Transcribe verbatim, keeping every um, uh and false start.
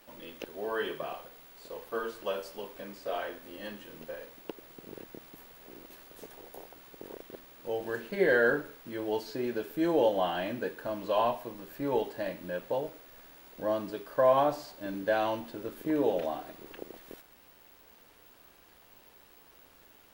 No need to worry about it. So first let's look inside the engine bay. Over here you will see the fuel line that comes off of the fuel tank nipple, runs across and down to the fuel line.